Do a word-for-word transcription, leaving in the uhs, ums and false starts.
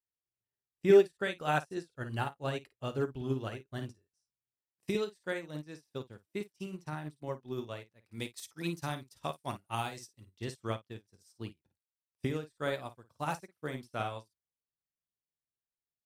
Felix Gray glasses are not like other blue light lenses. Felix Gray lenses filter fifteen times more blue light that can make screen time tough on eyes and disruptive to sleep. Felix Gray offer classic frame styles